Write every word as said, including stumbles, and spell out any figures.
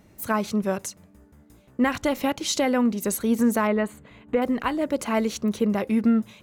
reichen wird. Nach der Fertigstellung dieses Riesenseiles werden alle beteiligten Kinder üben,